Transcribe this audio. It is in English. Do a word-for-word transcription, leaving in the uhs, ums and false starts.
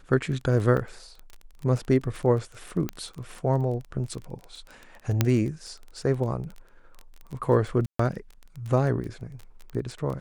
Virtues diverse must be perforce the fruits of formal principles, and these, save one, of course would by thy reasoning be destroyed.